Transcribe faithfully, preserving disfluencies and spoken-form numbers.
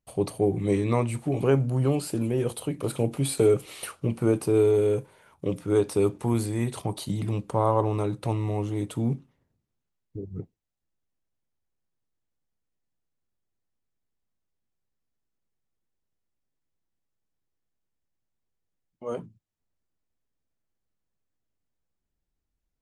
Trop trop. Mais non, du coup, en vrai, bouillon, c'est le meilleur truc parce qu'en plus, euh, on peut être, euh, on peut être euh, posé, tranquille, on parle, on a le temps de manger et tout. Ouais. Ouais.